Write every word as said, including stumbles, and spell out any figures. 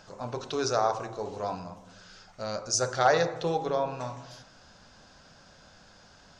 Ampak to je za Afriko ogromno. Uh, zakaj je to ogromno?